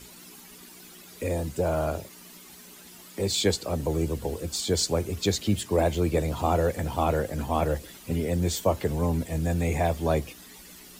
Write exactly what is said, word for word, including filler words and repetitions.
And uh, it's just unbelievable. It's just like, it just keeps gradually getting hotter and hotter and hotter. And you're in this fucking room, and then they have like,